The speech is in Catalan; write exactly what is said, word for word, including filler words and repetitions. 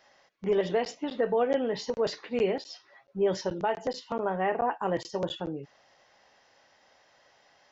Ni les bèsties devoren les seues cries, ni els salvatges fan la guerra a les seues famílies.